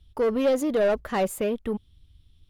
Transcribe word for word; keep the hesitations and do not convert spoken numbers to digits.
কবিৰাজী দৰৱ খাইছে তুম